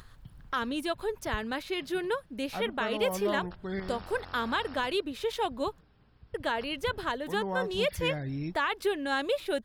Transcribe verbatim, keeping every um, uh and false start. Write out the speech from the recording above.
আমি যখন চার মাসের জন্য দেশের বাইরে ছিলাম তখন আমার গাড়ি বিশেষজ্ঞ গাড়ির যা ভালো যত্ন নিয়েছে তার জন্য আমি সত্যি